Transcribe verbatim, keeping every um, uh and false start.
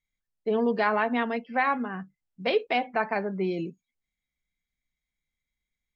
Tem um lugar lá, minha mãe que vai amar, bem perto da casa dele.